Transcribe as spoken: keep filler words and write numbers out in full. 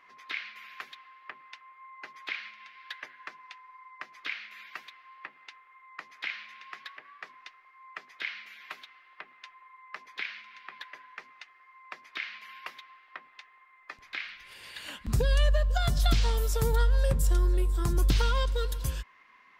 Baby, put your arms around me, tell me I'm a problem.